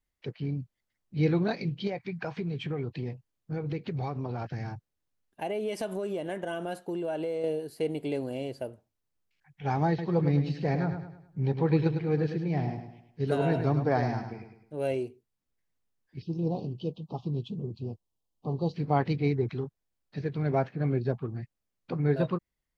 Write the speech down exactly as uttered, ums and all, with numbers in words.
क्योंकि ये लोग ना, इनकी एक्टिंग काफी नेचुरल होती है, मतलब देख के बहुत मजा आता है यार। अरे ये सब वही है ना, ड्रामा स्कूल वाले से निकले हुए हैं ये सब। ड्रामा स्कूल में मेन चीज क्या है ना, नेपोटिज्म की वजह से नहीं आए हैं ये लोग, अपने हाँ दम पे आए हैं यहाँ पे। वही। इसीलिए ना इनकी एक्टिंग काफी नेचुरल होती है। पंकज त्रिपाठी के ही देख लो, जैसे तुमने बात की ना मिर्जापुर में, तो हाँ मिर्जापुर